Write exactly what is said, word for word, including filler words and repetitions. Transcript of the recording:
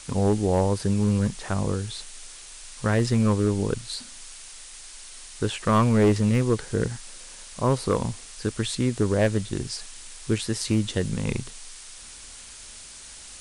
old walls and moonlit towers, rising over the woods. The strong rays enabled her, also, to perceive the ravages which the siege had made.